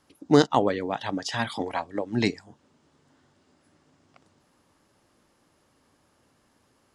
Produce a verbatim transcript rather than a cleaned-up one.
เมื่ออวัยวะธรรมชาติของเราล้มเหลว